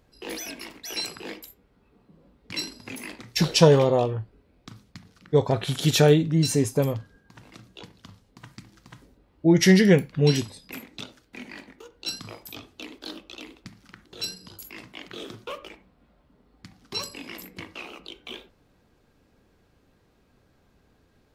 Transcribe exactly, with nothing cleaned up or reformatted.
Küçük çay var abi. Yok, hakiki çay değilse istemem. Bu üçüncü gün mucit.